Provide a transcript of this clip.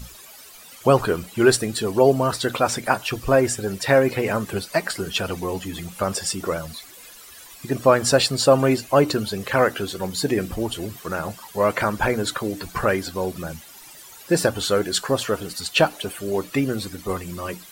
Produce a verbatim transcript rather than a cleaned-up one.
Welcome, you're listening to a Rolemaster Classic actual play set in Terry K. Anther's excellent Shadow World using Fantasy Grounds. You can find session summaries, items and characters on Obsidian Portal, for now, where our campaign is called The Praise of Old Men. This episode is cross-referenced as Chapter four, Demons of the Burning Night,